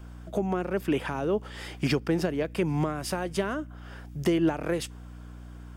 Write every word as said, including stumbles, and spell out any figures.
poco más reflejado, y yo pensaría que más allá de la responsabilidad